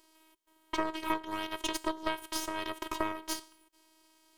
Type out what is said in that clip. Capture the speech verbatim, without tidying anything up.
Turn the outline of just the left side of the clouds.